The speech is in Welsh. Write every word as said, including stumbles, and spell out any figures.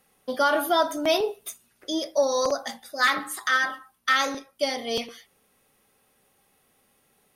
Mae'n gorfod mynd i ôl y plant a'i gyrru.